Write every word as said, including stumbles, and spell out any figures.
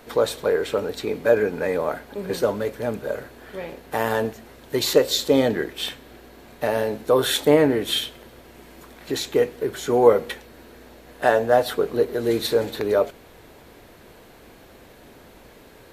plus players on the team better than they are, because mm-hmm. they'll make them better. Right. And they set standards, and those standards just get absorbed, and that's what leads them to the up.